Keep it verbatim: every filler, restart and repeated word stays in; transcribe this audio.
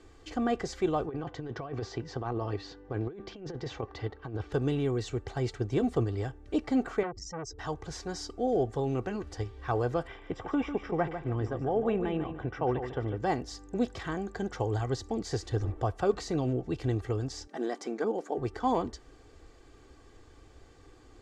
It can make us feel like we're not in the driver's seats of our lives. When routines are disrupted and the familiar is replaced with the unfamiliar, it can create a sense of helplessness or vulnerability. However, it's crucial to recognise that while we may not control external events, we can control our responses to them by focusing on what we can influence and letting go of what we can't.